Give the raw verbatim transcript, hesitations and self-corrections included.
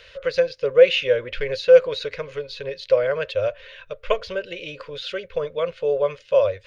represents the ratio between a circle's circumference and its diameter, approximately equals three point one four one five.